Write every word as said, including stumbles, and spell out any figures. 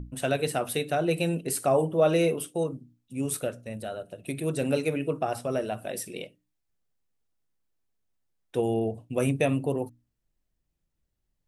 धर्मशाला के हिसाब से ही था, लेकिन स्काउट वाले उसको यूज करते हैं ज्यादातर, क्योंकि वो जंगल के बिल्कुल पास वाला इलाका है इसलिए। तो वहीं पे हमको रोक।